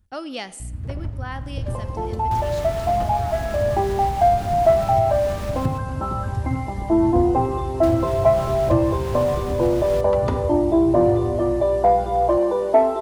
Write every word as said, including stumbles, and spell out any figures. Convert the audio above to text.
Oh yes, they would gladly accept an invitation to